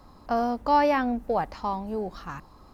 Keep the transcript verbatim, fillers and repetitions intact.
เออก็ยังปวดท้องอยู่ค่ะ